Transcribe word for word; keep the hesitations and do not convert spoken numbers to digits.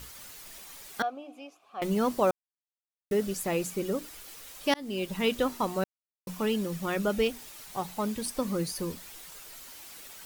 আমি যি স্থানীয় পৰম্পৰা বিচাৰিছিলোঁ সেয়া নিৰ্ধাৰিত সময় অনুসৰি নোহোৱাৰ বাবে অসন্তুষ্ট হৈছোঁ।